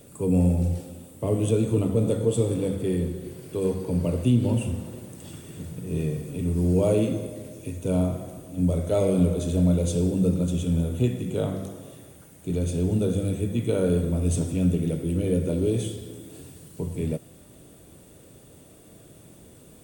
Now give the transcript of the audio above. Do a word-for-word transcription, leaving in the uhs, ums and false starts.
Como Pablo ya dijo unas cuantas cosas de las que todos compartimos, eh, el Uruguay está embarcado en lo que se llama la segunda transición energética, que la segunda transición energética es más desafiante que la primera tal vez, porque la